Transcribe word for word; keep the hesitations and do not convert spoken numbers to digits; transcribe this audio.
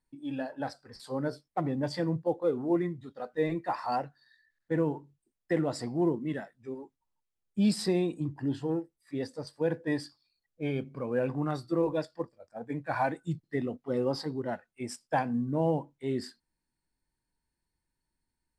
y la, las personas también me hacían un poco de bullying, yo traté de encajar, pero te lo aseguro, mira, yo hice incluso fiestas fuertes, eh, probé algunas drogas por tratar de encajar y te lo puedo asegurar, esta no es